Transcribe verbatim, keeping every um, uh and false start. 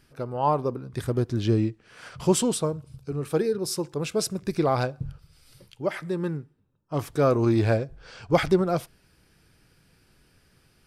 كمعارضة بالانتخابات الجاية، خصوصا انه الفريق اللي بالسلطة مش بس متكل على هاي واحدة من افكاره، هي هاي واحدة من افكار